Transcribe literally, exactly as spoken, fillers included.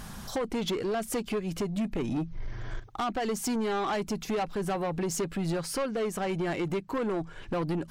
protéger la sécurité du pays. Un Palestinien a été tué après avoir blessé plusieurs soldats israéliens et des colons lors d'une